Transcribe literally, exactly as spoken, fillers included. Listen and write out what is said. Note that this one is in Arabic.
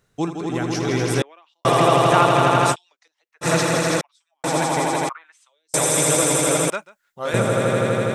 قول قول يعني شويه زي ورا بتاعك مرسومه كده، حته خشبه كده مرسومه، وفي جبل والكلام ده، فاهم؟